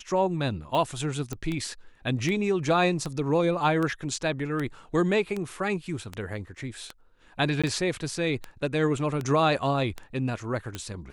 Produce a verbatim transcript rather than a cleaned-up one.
Strong men, officers of the peace, and genial giants of the Royal Irish Constabulary were making frank use of their handkerchiefs, and it is safe to say that there was not a dry eye in that record assembly.